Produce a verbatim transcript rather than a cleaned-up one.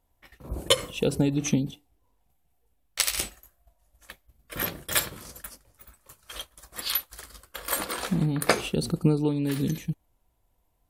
Сейчас найду что-нибудь. Угу. Сейчас как назло не найду ничего.